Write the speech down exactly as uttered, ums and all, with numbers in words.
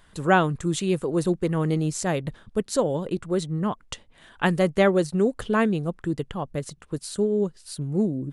round to see if it was open on any side, but saw it was not, and that there was no climbing up to the top, as it was so smooth.